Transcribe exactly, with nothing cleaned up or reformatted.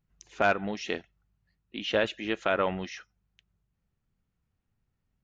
فرموشه، ریشه‌اش میشه فراموش.